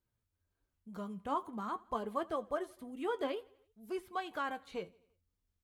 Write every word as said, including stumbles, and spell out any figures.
ગંગટોકમાં પર્વતો પર સૂર્યોદય વિસ્મયકારક છે.